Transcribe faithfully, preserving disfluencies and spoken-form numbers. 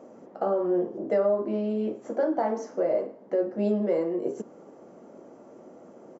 um there will be certain times where the green man is